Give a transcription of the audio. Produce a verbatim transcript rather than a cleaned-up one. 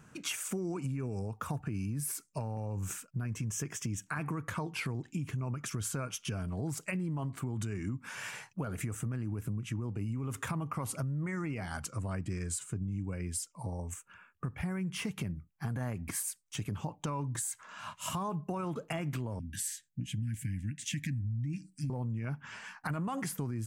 Each for your copies of nineteen sixties agricultural economics research journals, any month will do. Well, if you're familiar with them, which you will be, you will have come across a myriad of ideas for new ways of preparing chicken and eggs. Chicken hot dogs, hard-boiled egg logs, which are my favourites, chicken meat bologna. And amongst all these